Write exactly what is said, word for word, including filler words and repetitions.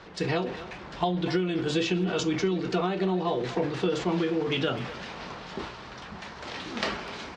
To help hold the drill in position as we drill the diagonal hole from the first one we've already done.